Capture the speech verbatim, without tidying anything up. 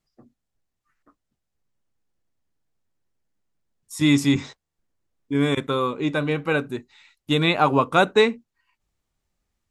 Sí, sí, tiene de todo. Y también, espérate, tiene aguacate,